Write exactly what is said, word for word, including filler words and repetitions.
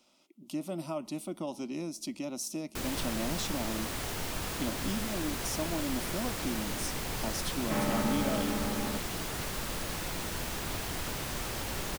given how difficult it is to get a stick internationally, you know, even someone in the Philippines has two of them. You know,